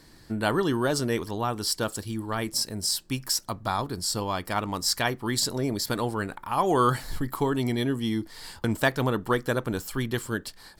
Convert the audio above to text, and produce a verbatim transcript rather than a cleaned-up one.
And I really resonate with a lot of the stuff that he writes and speaks about. And so I got him on Skype recently, and we spent over an hour recording an interview. In fact, I'm going to break that up into three different